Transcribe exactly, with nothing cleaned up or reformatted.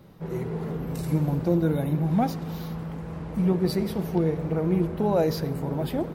y un montón de organismos más. Y lo que se hizo fue reunir toda esa información